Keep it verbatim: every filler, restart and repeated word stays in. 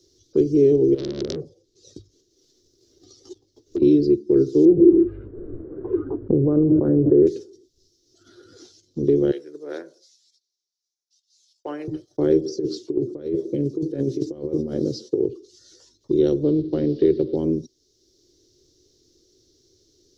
तो ये हो गया हमारा E is equal to one point eight divided by zero point five six two five into ten की पावर माइनस फोर या one point eight अपॉन